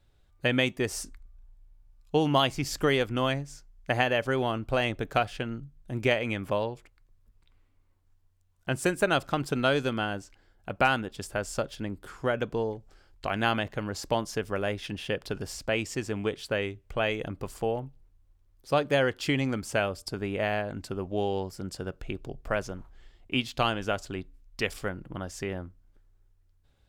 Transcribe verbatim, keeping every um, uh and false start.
They made this almighty scree of noise. They had everyone playing percussion and getting involved. And since then I've come to know them as a band that just has such an incredible, dynamic and responsive relationship to the spaces in which they play and perform. It's like they're attuning themselves to the air and to the walls and to the people present. Each time is utterly different when I see them.